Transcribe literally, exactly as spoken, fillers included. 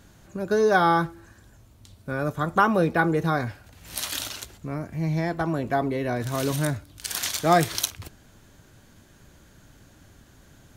nó cứ à, à, khoảng tám mươi phần trăm vậy thôi à. Nó hé hé tám mươi phần trăm vậy rồi thôi luôn ha. Rồi